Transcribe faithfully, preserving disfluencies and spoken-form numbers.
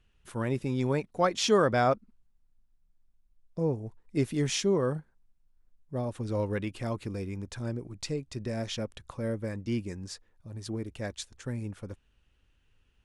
For anything you ain't quite sure about." "Oh, if you're sure." Ralph was already calculating the time it would take to dash up to Claire Van Degen's on his way to catch the train for the